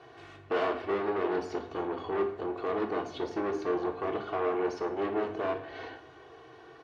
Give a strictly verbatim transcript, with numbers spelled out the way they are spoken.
به افراد نام استخدام خود امکان دسترسی به سازوکار خبررسانی بهتر